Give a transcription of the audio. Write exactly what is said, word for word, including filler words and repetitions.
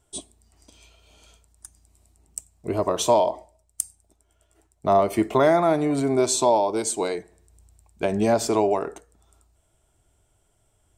We have our saw. Now, if you plan on using this saw this way, then yes, it'll work.